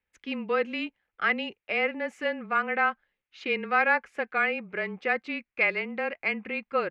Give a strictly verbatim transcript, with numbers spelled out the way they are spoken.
Kimberly आनी Aaronson वांगडा शेनवाराक सकाळीं ब्रंचाची कॅलेंडर एंट्री कर